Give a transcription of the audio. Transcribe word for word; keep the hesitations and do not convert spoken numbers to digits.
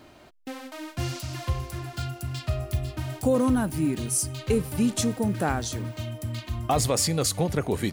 Coronavírus. Evite o contágio. As vacinas contra a Covid